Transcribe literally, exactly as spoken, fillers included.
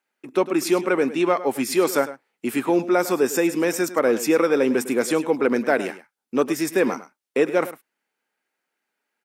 Dictó prisión preventiva oficiosa y fijó un plazo de seis meses para el cierre de la investigación complementaria. Notisistema. Edgar